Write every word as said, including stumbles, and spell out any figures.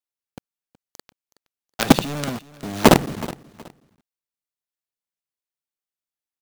афина в